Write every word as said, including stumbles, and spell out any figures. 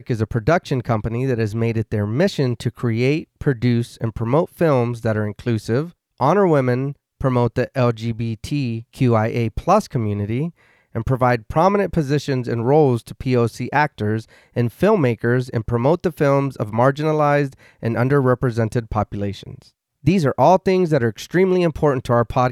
is a production company that has made it their mission to create, produce, and promote films that are inclusive, honor women, promote the L G B T Q I A plus community, and provide prominent positions and roles to P O C actors and filmmakers and promote the films of marginalized and underrepresented populations. These are all things that are extremely important to our podcast